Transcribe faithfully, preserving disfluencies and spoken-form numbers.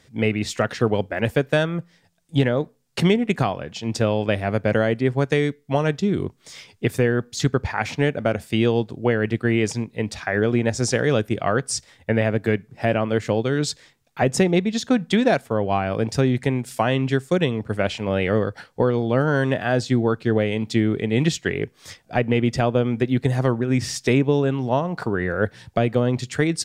maybe structure will benefit them, you know, community college until they have a better idea of what they want to do. If they're super passionate about a field where a degree isn't entirely necessary, like the arts, and they have a good head on their shoulders, I'd say maybe just go do that for a while until you can find your footing professionally, or or learn as you work your way into an industry. I'd maybe tell them that you can have a really stable and long career by going to trade